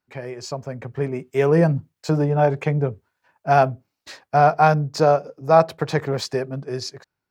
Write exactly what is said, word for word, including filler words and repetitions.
okay, is something completely alien to the United Kingdom. Um, uh, and uh, that particular statement is